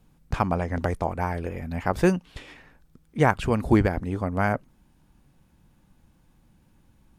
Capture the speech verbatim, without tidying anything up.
ทำอะไรกันไปต่อได้เลยนะครับซึ่งอยากชวนคุยแบบนี้ก่อนว่า